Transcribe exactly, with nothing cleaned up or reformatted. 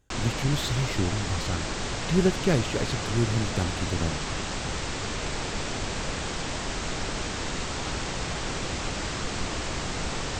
مےٚ چھنہٕ صحیح شعور باسان ڈیلر کیٛاز چھ اسہ گٲڑۍ ہنٛز دھمکی دِوان۔